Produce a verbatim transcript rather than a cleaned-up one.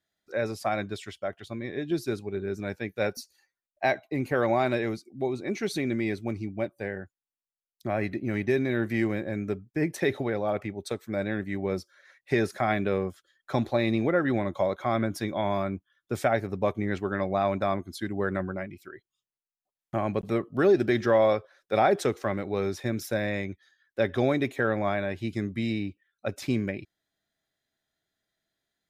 as a sign of disrespect or something. It just is what it is. And I think that's at, in Carolina. It was, what was interesting to me is when he went there, uh, he, you know, he did an interview, and, and the big takeaway a lot of people took from that interview was his kind of complaining, whatever you want to call it, commenting on the fact that the Buccaneers were going to allow Ndamukong Suh to wear number ninety-three. Um, but the really the big draw that I took from it was him saying that going to Carolina, he can be a teammate.